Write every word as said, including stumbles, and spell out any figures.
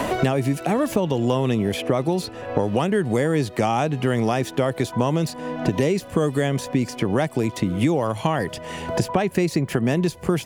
Now, if you've ever felt alone in your struggles or wondered where is God during life's darkest moments, today's program speaks directly to your heart. Despite facing tremendous personal